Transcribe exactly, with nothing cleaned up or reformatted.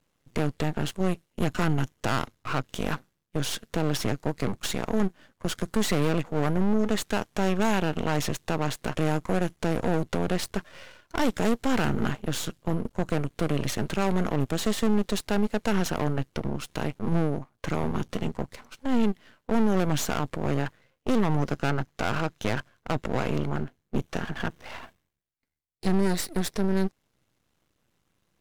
Teottaja kanssa voi ja kannattaa hakea, jos tällaisia kokemuksia on, koska kyse ei ole huonommuudesta tai vääränlaisesta tavasta reagoida tai outoudesta. Aika ei paranna, jos on kokenut todellisen trauman, olipa se synnytys tai mikä tahansa onnettomuus tai muu traumaattinen kokemus. Näihin on olemassa apua ja ilman muuta kannattaa hakea apua ilman mitään häpeää. Ja myös jos tämmöinen